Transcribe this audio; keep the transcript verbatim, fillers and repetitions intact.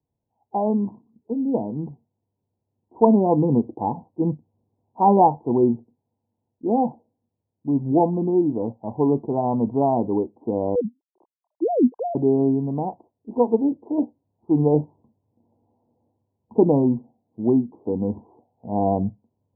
And in the end, twenty-odd minutes passed, and Hayata with, yeah, with one manoeuvre, a Hurricanrana driver, which uh, early in the match, he got the victory from this, to me, weak finish. Um,